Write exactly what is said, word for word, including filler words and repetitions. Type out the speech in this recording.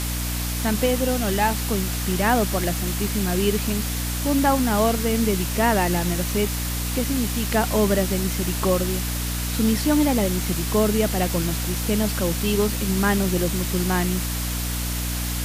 San Pedro Nolasco, inspirado por la Santísima Virgen, funda una orden dedicada a la Merced, que significa obras de misericordia. Su misión era la de misericordia para con los cristianos cautivos en manos de los musulmanes.